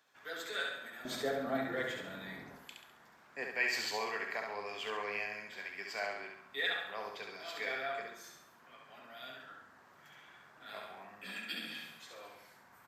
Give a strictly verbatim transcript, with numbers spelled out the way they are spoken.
That's good. I mean, I'm stepping in the right direction, I think. He had bases loaded a couple of those early innings, and he gets out of it yeah. relatively well, skip. Got out with one run or uh, couple. So